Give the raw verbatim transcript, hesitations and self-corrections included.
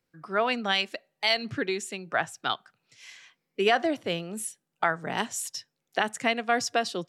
growing life and producing breast milk. The other things are rest. That's kind of our specialty.